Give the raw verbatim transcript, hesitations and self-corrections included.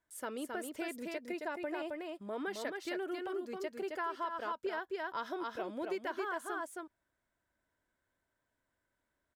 समीपस्थे द्विचक्रिकापणे मम शक्त्यनुरूपं द्विचक्रिकाः प्राप्य अहं प्रमुदितः आसम्।